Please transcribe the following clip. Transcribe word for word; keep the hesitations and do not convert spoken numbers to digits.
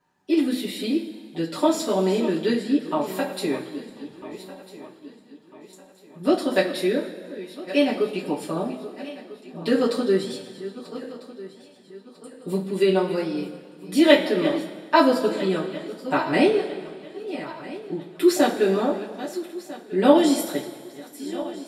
Il vous suffit de transformer le devis en facture. Votre facture est la copie conforme de votre devis. Vous pouvez l'envoyer directement à votre client par mail ou tout simplement l'enregistrer.